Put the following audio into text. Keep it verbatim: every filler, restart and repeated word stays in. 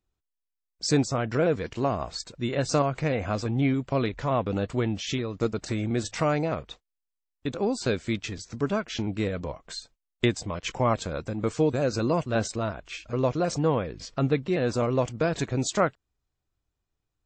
Since I drove it last, the S R K has a new polycarbonate windshield that the team is trying out. It also features the production gearbox. It's much quieter than before, there's a lot less latch, a lot less noise, and the gears are a lot better constructed.